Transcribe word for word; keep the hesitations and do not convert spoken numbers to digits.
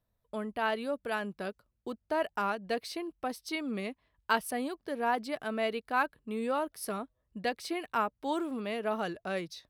Ontario प्रान्तक उत्तर आ दक्षिण पश्चिममे आ संयुक्त राज्य अमेरिकाक न्यूयॉर्कसँ दक्षिण आ पूर्वमे रहल अछि।